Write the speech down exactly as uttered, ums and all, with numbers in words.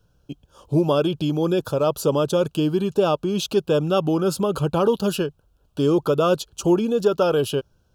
હું મારી ટીમોને ખરાબ સમાચાર કેવી રીતે આપીશ કે તેમના બોનસમાં ઘટાડો થશે? તેઓ કદાચ છોડીને જતા રહેશે.